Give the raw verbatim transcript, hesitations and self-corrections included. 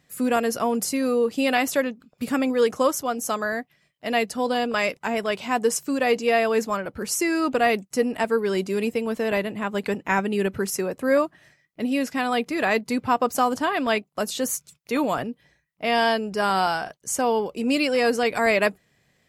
food on his own too. He and I started becoming really close one summer, and I told him I, I like had this food idea I always wanted to pursue, but I didn't ever really do anything with it. I didn't have like an avenue to pursue it through. And he was kind of like, dude, I do pop-ups all the time. Like, let's just do one. And uh, so immediately I was like, all right, I've